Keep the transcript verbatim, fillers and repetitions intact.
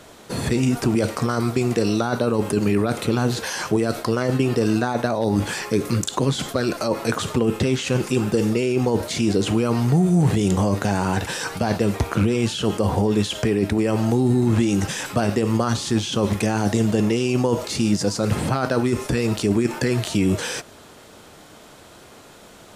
faith, we are climbing the ladder of the miraculous. We are climbing the ladder of uh, gospel uh, exploitation in the name of Jesus. We are moving, oh God, by the grace of the Holy Spirit. We are moving by the mercies of God in the name of Jesus. And Father, we thank you. We thank you